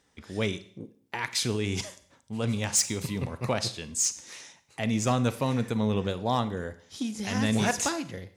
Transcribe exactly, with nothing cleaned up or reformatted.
like, wait, actually, let me ask you a few more questions. And he's on the phone with them a little bit longer. He's and then he's spider.